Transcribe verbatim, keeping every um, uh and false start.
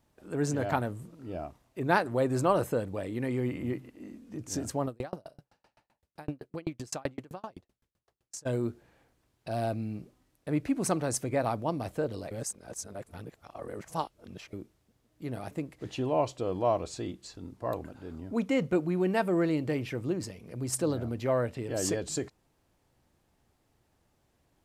There isn't yeah. a kind of, yeah. in that way, there's not a third way. You know, you, you, it's, yeah. it's one or the other. And when you decide, you divide. So, um, I mean, people sometimes forget I won my third election. That's an You know, I think. But you lost a lot of seats in Parliament, didn't you? We did, but we were never really in danger of losing, and we still yeah. had a majority of. Yeah, six. You had six.